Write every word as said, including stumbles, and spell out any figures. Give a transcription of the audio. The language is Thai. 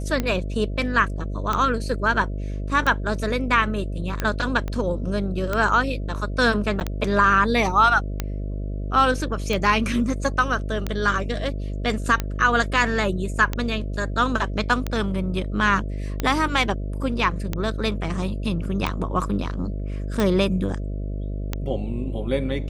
ส่วนใหญ่พีเป็นหลักอะเพราะว่าอ้อรู้สึกว่าแบบถ้าแบบเราจะเล่นดาเมจอย่างเงี้ยเราต้องแบบโถมเงินเยอะอะอ้อเห็นแต่เขาเติมกันแบบเป็นล้านเลยอะอ้อแบบอ้อรู้สึกแบบเสียดายเงินถ้าจะต้องแบบเติมเป็นล้านก็เอ้ยเป็นซับเอาละกันอะไรอย่างงี้ซับมันยังจะต้องแบบไม่ต้องเติมเงินเยอะมากแล้วทำไมแบบคุณอย่างถึงเลิกเล่นไปคะเห็นคุณอย่างบอกว่าคุณอย่างเคยเล่นด้วยผมผมเล่นไม่